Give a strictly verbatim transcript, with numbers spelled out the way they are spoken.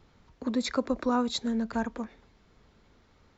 удочка поплавочная на карпа